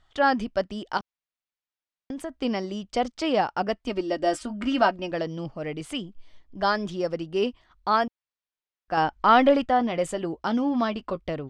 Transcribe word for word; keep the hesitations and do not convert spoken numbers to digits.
ರಾಷ್ಟ್ರಾಧಿಪತಿ ಅಹಲ್ಯ ಸಂಸತ್ತಿನಲ್ಲಿ ಚರ್ಚೆಯ ಅಗತ್ಯವಿಲ್ಲದ ಸುಗ್ರೀವಾಜ್ಞೆಗಳನ್ನು ಹೊರಡಿಸಿ, ಗಾಂಧಿಯವರಿಗೆ ಆದೇಶಪೂರ್ವಕ ಆಡಳಿತ ನಡೆಸಲು ಅನುವು ಮಾಡಿಕೊಟ್ಟರು.